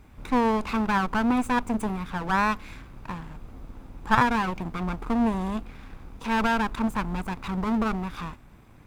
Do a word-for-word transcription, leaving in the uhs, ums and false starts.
คือทางเราก็ไม่ทราบจริงๆนะคะว่าเพราะอะไรถึงเป็นวันพรุ่งนี้แค่ว่ารับคำสั่งมาจากทางเบื้องบนนะคะ